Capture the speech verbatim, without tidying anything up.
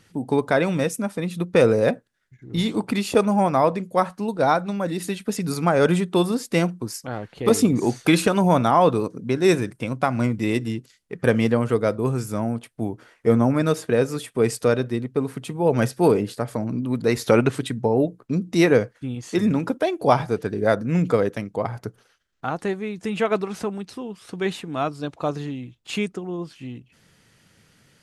Eu colocaria o Messi na frente do Pelé e o Justo. Cristiano Ronaldo em quarto lugar numa lista, tipo assim, dos maiores de todos os tempos. Ah, que Tipo é assim, o isso. Cristiano Ronaldo, beleza, ele tem o tamanho dele, e pra mim ele é um jogadorzão, tipo, eu não menosprezo, tipo, a história dele pelo futebol, mas, pô, a gente tá falando do- da história do futebol inteira. Sim, Ele sim. nunca tá em quarto, tá ligado? Nunca vai estar em quarto. Ah, teve, tem jogadores que são muito su- subestimados, né? Por causa de títulos, de